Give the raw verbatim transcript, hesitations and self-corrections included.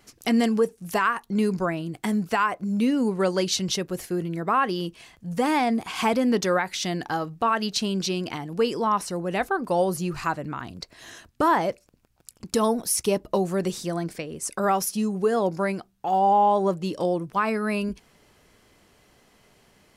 And then with that new brain and that new relationship with food in your body, then head in the direction of body changing and weight loss or whatever goals you have in mind. But don't skip over the healing phase, or else you will bring all of the old wiring